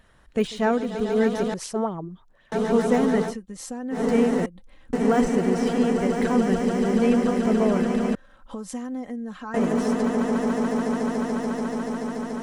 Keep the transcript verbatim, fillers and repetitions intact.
They shouted the words of the psalm, Hosanna to the Son of David. Blessed is he that cometh in the name of the Lord. Hosanna in the highest.